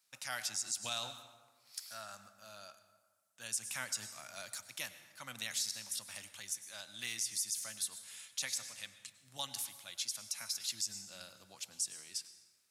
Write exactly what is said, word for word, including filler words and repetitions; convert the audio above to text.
characters as well. Um, uh, there's a character, uh, again, I can't remember the actress's name off the top of my head, who plays uh, Liz, who's his friend, who sort of checks up on him. Wonderfully played. She's fantastic. She was in uh, the Watchmen series.